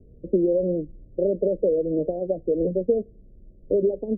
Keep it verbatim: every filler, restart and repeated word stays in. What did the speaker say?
decidieron retroceder en esas ocasiones. Entonces, eh, la cantidad